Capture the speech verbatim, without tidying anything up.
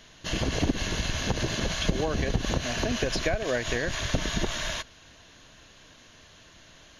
to work it. I think that's got it right there.